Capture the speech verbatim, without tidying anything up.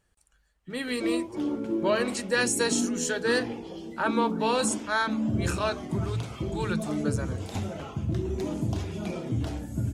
میبینید با اینکه دستش رو شده اما باز هم میخواد گولتون بزنه.